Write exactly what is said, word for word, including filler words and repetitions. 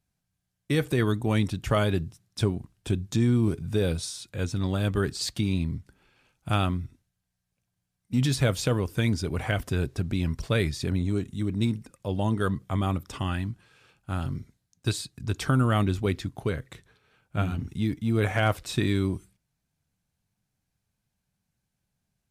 if they were going to try to to to do this as an elaborate scheme, um, you just have several things that would have to, to be in place. I mean, you would you would need a longer amount of time. Um, this the turnaround is way too quick. Um, mm-hmm. You you would have to